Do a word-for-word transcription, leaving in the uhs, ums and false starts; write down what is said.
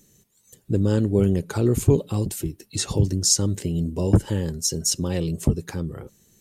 The man wearing a colorful outfit is holding something in both hands and smiling for the camera.